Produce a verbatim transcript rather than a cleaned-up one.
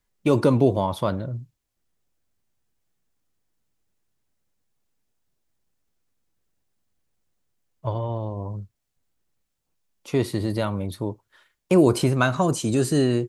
又更不划算了。哦，确实是这样，没错。诶，我其实蛮好奇，就是